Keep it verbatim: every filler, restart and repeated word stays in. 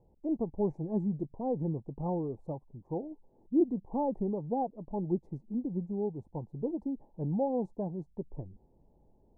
In proportion as you deprive him of the power of self-control, you deprive him of that upon which his individual responsibility and moral status depend.